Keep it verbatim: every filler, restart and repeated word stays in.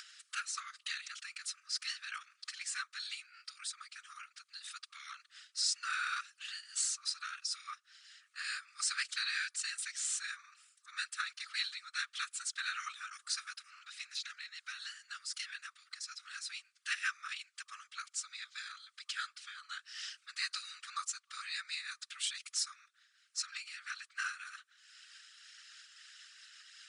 vita saker helt enkelt som hon skriver om. Till exempel lindor som man kan ha runt ett nyfött barn, snö, ris och sådär. Så, eh, och så vecklar det ut sig en slags eh, en tankeskildring, och där platsen spelar roll här också, för att hon befinner sig nämligen i Berlin när hon skriver den här boken, så att hon är alltså inte hemma, inte på någon plats som är väl bekant för henne. Men det är då hon på något sätt börjar med ett projekt som, som ligger väldigt nära